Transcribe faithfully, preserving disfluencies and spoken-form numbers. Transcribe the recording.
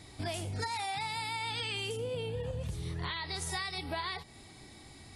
Lately